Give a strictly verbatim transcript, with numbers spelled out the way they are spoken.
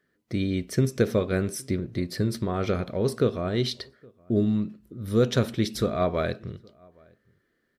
Die Zinsdifferenz, die, die Zinsmarge hat ausgereicht, um wirtschaftlich zu arbeiten.